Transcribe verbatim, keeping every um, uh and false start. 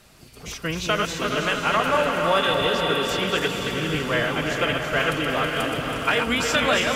Screenshot of Slenderman? I don't know what it is, but it seems like it's really rare. I'm just got incredibly lucky. I recently...